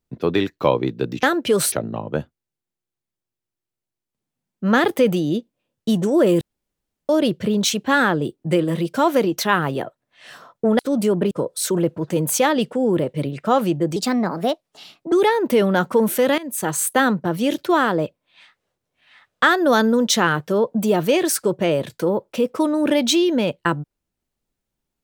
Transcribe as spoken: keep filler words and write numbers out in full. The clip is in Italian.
del covid diciannove. Martedì i due errori principali del Recovery Trial, un studio brico sulle potenziali cure per il covid diciannove, durante una conferenza stampa virtuale, hanno annunciato di aver scoperto che con un regime a